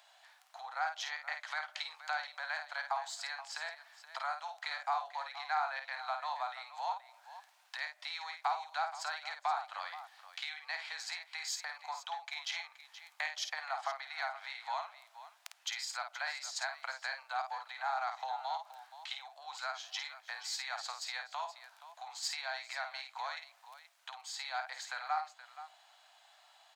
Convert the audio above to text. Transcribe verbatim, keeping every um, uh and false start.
Curage e querquintai beletre austienze, traduce au originale en la nova lingvo, de tiui audazai gepatroi, qui ne hesitis en conduci gin, ec en la familian vivon, gis la plei sempretenda ordinara homo, qui usas gin en sia societo, cum siai geamicoi, dum sia exterland,